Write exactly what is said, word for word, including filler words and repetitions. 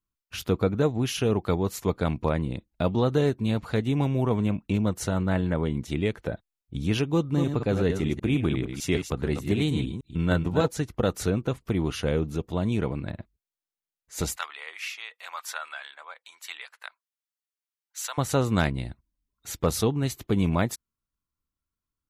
что когда высшее руководство компании обладает необходимым уровнем эмоционального интеллекта, ежегодные показатели прибыли всех подразделений на двадцать процентов превышают запланированное. Составляющие эмоционального интеллекта. Самосознание. Способность понимать